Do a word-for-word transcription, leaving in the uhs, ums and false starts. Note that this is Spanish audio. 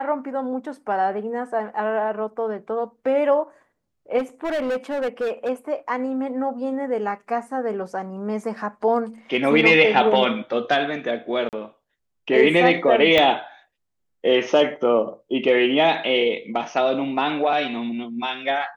rompido muchos paradigmas, ha, ha roto de todo, pero es por el hecho de que este anime no viene de la casa de los animes de Japón. Que no viene de Japón, viene... totalmente de acuerdo. Que viene de Corea. Exacto. Y que venía eh, basado en un manga y no en un manga